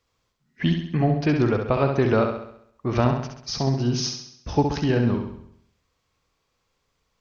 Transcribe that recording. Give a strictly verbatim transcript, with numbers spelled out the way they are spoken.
huit montée de la Paratella, vingt, cent dix, Propriano